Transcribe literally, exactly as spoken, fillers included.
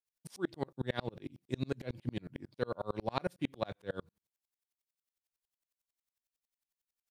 frequent reality in the gun community. There are a lot of people out there